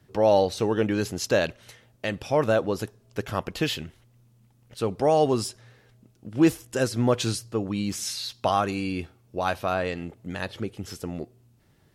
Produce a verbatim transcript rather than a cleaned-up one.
Brawl, so we're going to do this instead. And part of that was the, the competition. So Brawl was, with as much as the Wii's spotty Wi-Fi and matchmaking system